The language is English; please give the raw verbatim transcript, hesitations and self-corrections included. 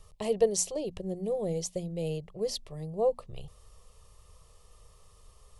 I had been asleep, and the noise they made whispering woke me.